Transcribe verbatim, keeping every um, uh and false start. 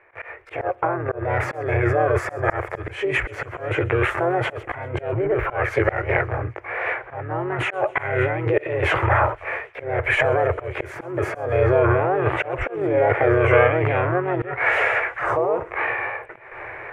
که آن را در سال هزار و سیصد و هفتاد و شش به سفارش دوستانش از پنجابی به فارسی برگرداند و نامش را ارژنگ عشق نهاد که در پشاور پاکستان به سال هزار و نهصد چاپ شد. زیرک از اشاره کردن. خب